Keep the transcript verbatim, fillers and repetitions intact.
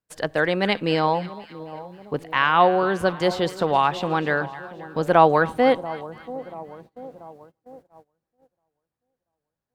a thirty minute meal with hours of dishes to wash and wonder, was it all worth it?